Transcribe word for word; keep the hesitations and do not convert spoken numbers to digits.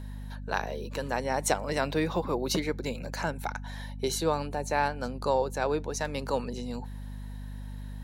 来跟大家讲了讲对于《后会无期》这部电影的看法，也希望大家能够在微博下面跟我们进行